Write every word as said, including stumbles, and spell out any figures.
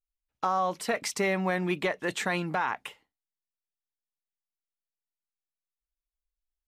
I'll text him when we get the train back.